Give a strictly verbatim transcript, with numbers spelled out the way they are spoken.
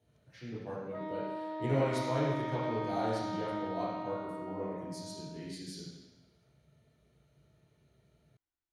production department, but, you know, and he's fine with a couple of guys and Jeff Malott and Parker Ford on a consistent basis, and